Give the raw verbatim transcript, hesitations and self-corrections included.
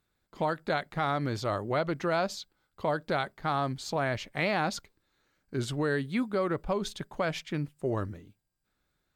Clark dot com is our web address. Clark dot com slash ask is where you go to post a question for me.